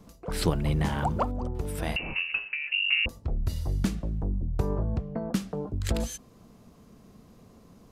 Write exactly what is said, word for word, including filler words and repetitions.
ส่วนในน้ำแฟร์